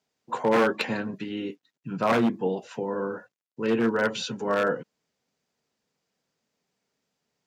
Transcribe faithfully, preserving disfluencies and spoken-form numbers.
core can be invaluable for later reservoir